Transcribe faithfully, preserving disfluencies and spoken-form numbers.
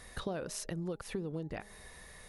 close and look through the window.